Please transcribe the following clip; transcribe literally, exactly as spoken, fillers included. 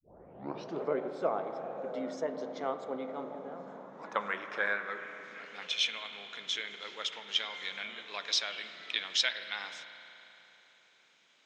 Still a very good side, but do you sense a chance when you come here now? I don't really care about Manchester United. I'm more concerned about West Bromwich Albion, and like I said, I think, you know, second half